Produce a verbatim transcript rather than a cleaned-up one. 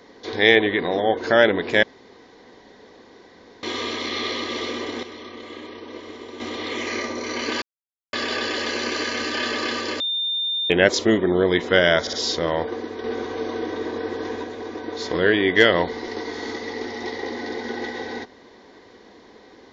And you're getting all kind of mechanics. And that's moving really fast, so so there you go.